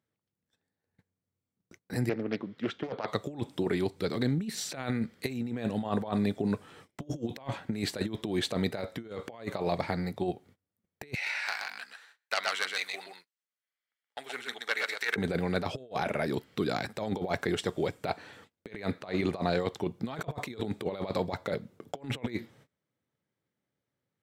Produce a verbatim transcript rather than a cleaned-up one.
en tiedä, niin kuin just työpaikkakulttuurijuttuja, että oikein missään ei nimenomaan vaan niin kuin puhuta niistä jutuista, mitä työpaikalla vähän niin kuin tehdään. Tämmöisen niin kuin, onko se nyt niin kuin periaatteessa termiltä niin näitä H R-juttuja, että onko vaikka just joku, että perjantai-iltana jotkut, no aika vakio tuntuu olevan, että on vaikka konsoli